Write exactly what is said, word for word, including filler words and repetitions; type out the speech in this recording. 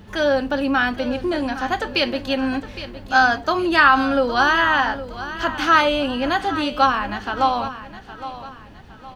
เกินปริมาณไปนิดนึงนะคะถ้าจะเปลี่ยนไปกินเอ่อต้มยำหรือว่าผัดไทยอย่างงี้ก็น่าจะดีกว่านะคะลอง